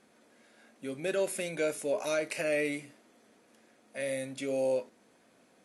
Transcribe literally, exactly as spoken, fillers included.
your middle finger for I K, and your